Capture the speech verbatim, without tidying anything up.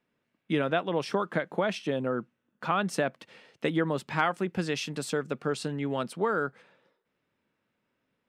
you know, that little shortcut question or concept that you're most powerfully positioned to serve the person you once were,